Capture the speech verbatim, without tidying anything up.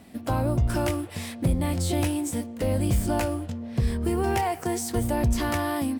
Borrowed coat, midnight trains that barely float. We were reckless with our time,